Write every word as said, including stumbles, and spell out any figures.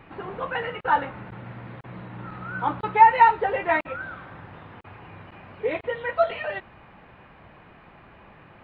उनको पहले निकाले। हम तो कह रहे हम चले जाएंगे, एक दिन में तो नहीं हुए।